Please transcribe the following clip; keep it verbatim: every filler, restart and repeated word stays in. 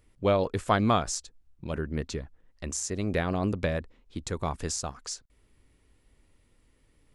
"Well, if I must," muttered Mitya, and sitting down on the bed, he took off his socks.